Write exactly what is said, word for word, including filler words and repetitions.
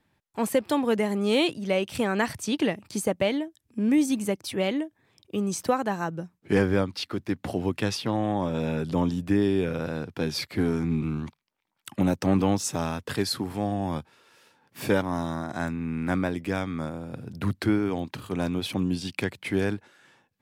En septembre dernier, il a écrit un article qui s'appelle « Musiques actuelles, une histoire d'arabe ». Il y avait un petit côté provocation euh, dans l'idée euh, parce que euh, on a tendance à très souvent euh, faire un, un amalgame euh, douteux entre la notion de musique actuelle